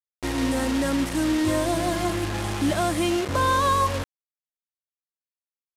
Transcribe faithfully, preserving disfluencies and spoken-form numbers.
ngàn năm thương nhớ lỡ hình bóng